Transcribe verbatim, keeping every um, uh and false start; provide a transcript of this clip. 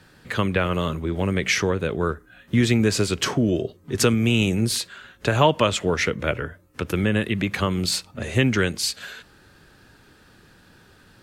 come down on. We want to make sure that we're using this as a tool. It's a means to help us worship better. But the minute it becomes a hindrance,